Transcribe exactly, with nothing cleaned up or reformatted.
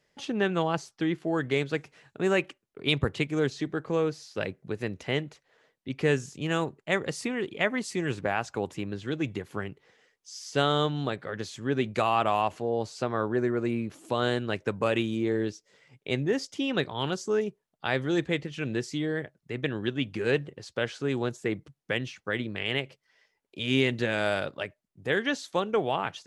watching them the last three, four games, like, I mean, like, in particular, super close, like, with intent, because, you know, every, Sooner, every Sooners basketball team is really different. Some, like, are just really god-awful. Some are really, really fun, like the Buddy years. And this team, like, honestly, I've really paid attention to them this year. They've been really good, especially once they benched Brady Manek. And, uh, like, they're just fun to watch.